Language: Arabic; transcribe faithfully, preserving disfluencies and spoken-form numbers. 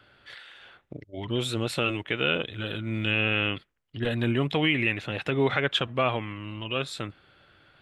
ورز مثلا وكده، لان لان اليوم طويل يعني، فيحتاجوا حاجه تشبعهم. موضوع السن